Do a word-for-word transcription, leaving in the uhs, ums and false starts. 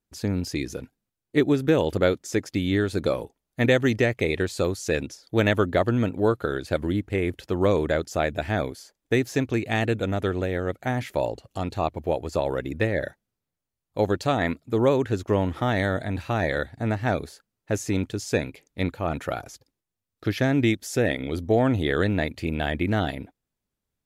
monsoon season. It was built about sixty years ago, and every decade or so since, whenever government workers have repaved the road outside the house, they've simply added another layer of asphalt on top of what was already there. Over time, the road has grown higher and higher, and the house has seemed to sink in contrast. Kushandeep Singh was born here in nineteen ninety-nine.